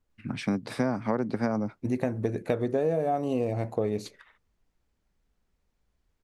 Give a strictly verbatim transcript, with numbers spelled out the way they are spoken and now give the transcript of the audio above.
عشان الدفاع، حوار الدفاع ده. دي كانت بد... كبداية يعني كويسة.